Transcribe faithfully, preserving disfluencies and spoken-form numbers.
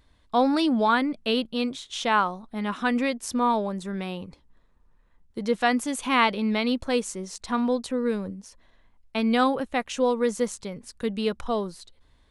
Only one eight-inch shell and a hundred small ones remained. The defenses had in many places tumbled to ruins, and no effectual resistance could be opposed.